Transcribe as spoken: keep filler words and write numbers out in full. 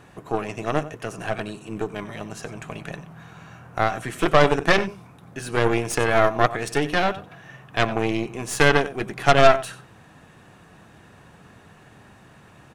record anything on it. It doesn't have any inbuilt memory on the seven twenty pen. Uh, if we flip over the pen, this is where we insert our micro S D card, and we insert it with the cutout